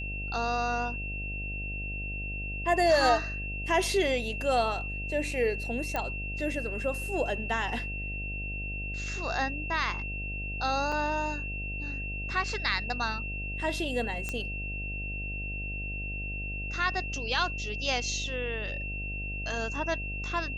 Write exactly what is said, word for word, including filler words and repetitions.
呃，他的他他是一个，就是从小就是怎么说富 N 代。富 N 代，呃，他是男的吗？他是一个男性。他的主要职业是，呃，他的他的